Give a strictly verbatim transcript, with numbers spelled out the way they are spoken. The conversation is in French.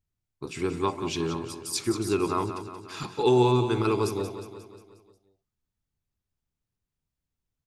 Quand tu viens de voir que j'ai euh, sécurisé le round. Oh, mais malheureusement.